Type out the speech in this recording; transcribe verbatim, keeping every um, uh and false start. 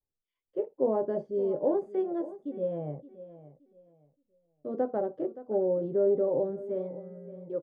結構私、温泉が好きで、そう、だから結構いろいろ温泉旅